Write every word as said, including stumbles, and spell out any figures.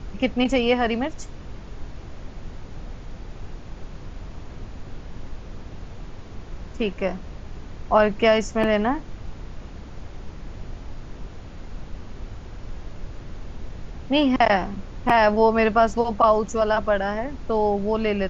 कितनी चाहिए हरी मिर्च? ठीक है। और क्या इसमें लेना है? नहीं है, है वो मेरे पास, वो पाउच वाला पड़ा है तो वो ले लेते